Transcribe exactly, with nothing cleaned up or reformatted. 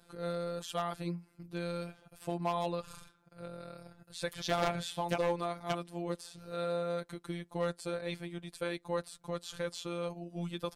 uh, Swaving, de voormalig uh, secretaris van Donar, aan het woord. Uh, kun, kun je kort, uh, een van jullie twee kort, kort schetsen hoe, hoe je dat